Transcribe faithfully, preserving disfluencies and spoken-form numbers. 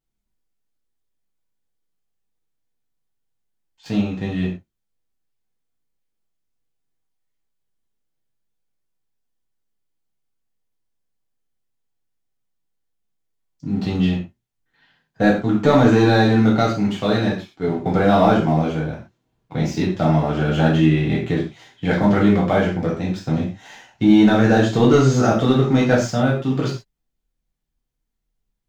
Sim, entendi. Entendi. É, por- então, mas ele, ele no meu caso, como eu te falei, né? Tipo, eu comprei na loja, uma loja conhecida, tá? Uma loja já de. Que já compra ali, meu pai já compra há tempos também. E na verdade todas, a, toda a documentação é tudo